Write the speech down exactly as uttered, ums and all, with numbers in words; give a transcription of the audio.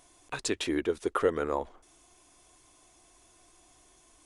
Attitude of the criminal.